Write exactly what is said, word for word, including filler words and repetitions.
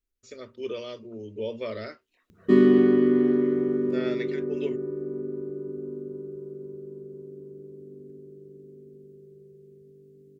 assinatura lá do, do alvará na, naquele condomínio.